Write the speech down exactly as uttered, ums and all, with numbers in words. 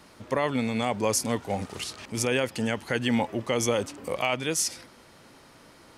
Отправлено на областной конкурс. В заявке необходимо указать адрес